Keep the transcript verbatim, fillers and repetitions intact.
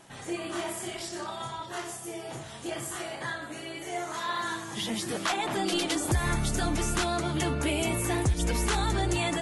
Если что, прости, если обидела. Жаль, что это не весна, чтобы снова влюбиться, чтоб снова не